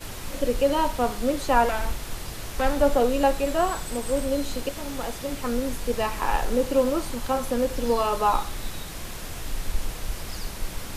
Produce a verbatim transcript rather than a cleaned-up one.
متر كده، فبنمشي على فرندة طويلة كده، المفروض نمشي كده. هم قاسمين حمام السباحة متر ونص وخمسة متر ورا بعض.